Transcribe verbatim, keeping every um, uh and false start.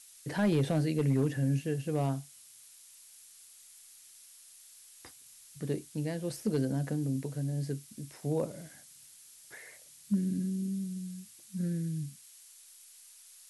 它也算是一个旅游城市是吧？不对，你刚才说四个人，那根本不可能是普洱。嗯嗯。